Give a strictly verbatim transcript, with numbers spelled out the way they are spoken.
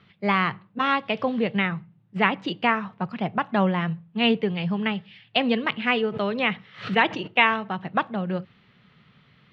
là ba cái công việc nào giá trị cao và có thể bắt đầu làm ngay từ ngày hôm nay. Em nhấn mạnh hai yếu tố nha, giá trị cao và phải bắt đầu được.